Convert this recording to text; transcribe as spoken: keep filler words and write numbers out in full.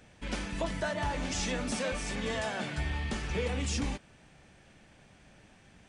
В повторяющемся сне я лечу.